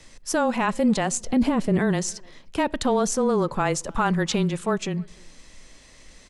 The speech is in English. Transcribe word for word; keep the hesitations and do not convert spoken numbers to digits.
So, half in jest and half in earnest, Capitola soliloquized upon her change of fortune.